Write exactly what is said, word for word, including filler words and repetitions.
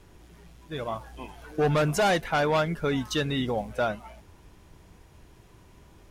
这个吗？嗯。我们在台湾可以建立一个网站。